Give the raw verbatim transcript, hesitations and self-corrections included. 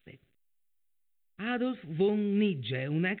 Adolf von Nigge, un ex